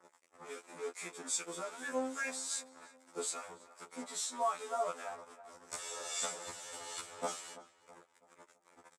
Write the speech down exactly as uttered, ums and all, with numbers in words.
Your kitchen signals a little less the same. Can you just slightly lower now?